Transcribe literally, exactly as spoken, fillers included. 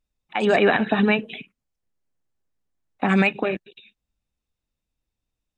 ايوه ايوه انا فاهماك. فاهماك كويس.